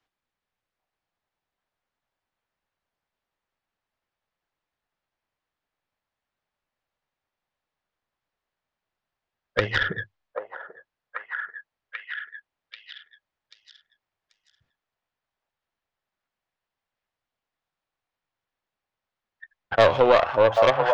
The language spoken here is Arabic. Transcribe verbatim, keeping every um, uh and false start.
أيوه. هو هو هو بصراحة